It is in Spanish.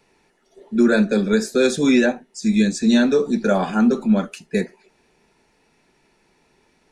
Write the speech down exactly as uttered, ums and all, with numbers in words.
Durante el resto de su vida siguió enseñando y trabajando como arquitecto.